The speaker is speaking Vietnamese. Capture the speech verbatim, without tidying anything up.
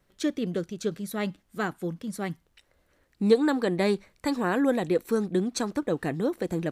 chưa tìm được thị trường kinh doanh và vốn kinh doanh. Những năm gần đây, Thanh Hóa luôn là địa phương đứng trong top đầu cả nước về thành lập